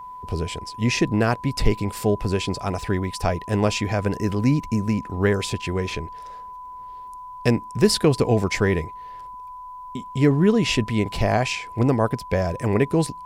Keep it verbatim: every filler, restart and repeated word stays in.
positions. You should not be taking full positions on a three weeks tight unless you have an elite, elite, rare situation. And this goes to over trading. You really should be in cash when the market's bad. And when it goes